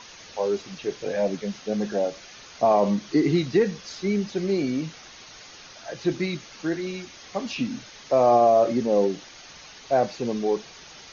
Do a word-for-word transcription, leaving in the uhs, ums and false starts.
partisanship they have against Democrats. Um, it, he did seem to me to be pretty punchy, uh, you know, absent a more